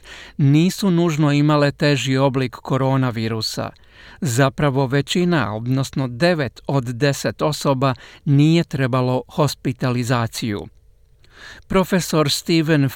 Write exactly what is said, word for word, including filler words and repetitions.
nisu nužno imale teži oblik koronavirusa. Zapravo većina, odnosno devet od deset osoba, nije trebalo hospitalizaciju. Profesor Steven